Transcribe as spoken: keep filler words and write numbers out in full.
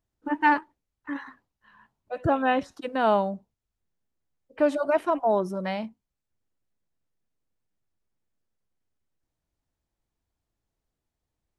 Eu também acho que não. Porque o jogo é famoso, né?